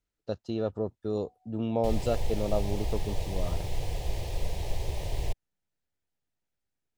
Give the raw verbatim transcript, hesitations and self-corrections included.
aspettativa proprio di un Monza che non ha voluto continuare.